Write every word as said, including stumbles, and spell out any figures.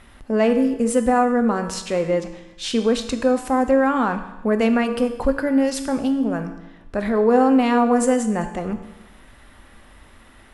Lady Isabel remonstrated. She wished to go farther on, where they might get quicker news from England, but her will now was as nothing.